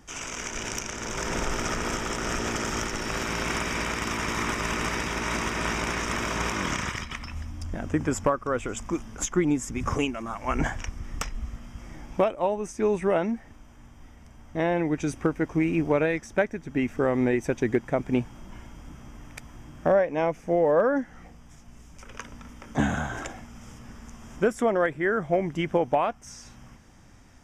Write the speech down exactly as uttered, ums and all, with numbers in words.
Yeah, I think the spark arrestor screen needs to be cleaned on that one. But all the seals run, and which is perfectly what I expected to be from a, such a good company. Alright, now for this one right here, Home Depot bought